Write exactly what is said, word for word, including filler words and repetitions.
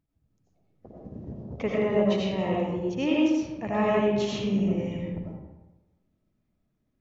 Когда начинают лететь райчины.